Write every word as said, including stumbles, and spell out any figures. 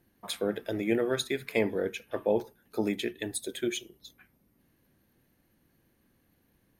Oxford and the University of Cambridge are both collegiate institutions.